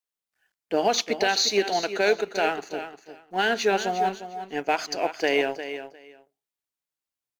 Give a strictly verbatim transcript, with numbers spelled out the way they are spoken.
De hospita siet oan 'e keukentafel, moarnsjas oan en wachtte op Theo.